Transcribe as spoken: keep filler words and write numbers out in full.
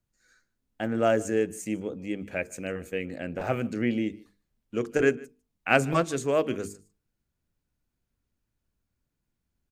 analyze it, see what the impacts and everything. And I haven't really looked at it as much as well because